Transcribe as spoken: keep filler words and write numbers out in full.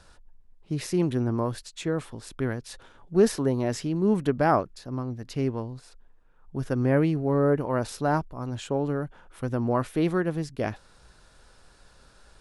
He seemed in the most cheerful spirits, whistling as he moved about among the tables, with a merry word or a slap on the shoulder for the more favored of his guests.